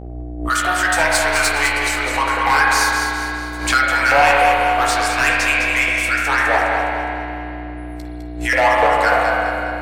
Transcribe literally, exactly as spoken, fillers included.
Our scripture text for this week is from the book of Mark, chapter nine, verses nineteen b through thirty-one. Hear now the word of God.